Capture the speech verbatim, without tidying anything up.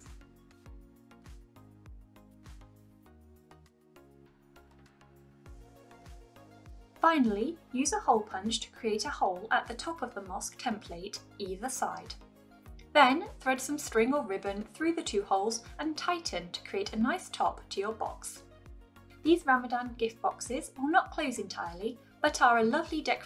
Finally, use a hole punch to create a hole at the top of the mosque template, either side. Then, thread some string or ribbon through the two holes and tighten to create a nice top to your box. These Ramadan gift boxes will not close entirely, but are a lovely decoration